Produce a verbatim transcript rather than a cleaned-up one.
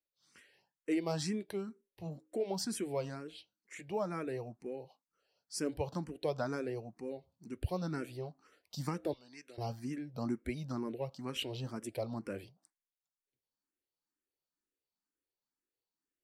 Et imagine que pour commencer ce voyage, tu dois aller à l'aéroport. C'est important pour toi d'aller à l'aéroport, de prendre un avion qui va t'emmener dans la ville, dans le pays, dans l'endroit qui va changer radicalement ta vie.